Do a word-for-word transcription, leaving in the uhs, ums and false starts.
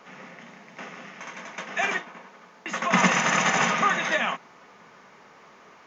Enemy spotted! Target down!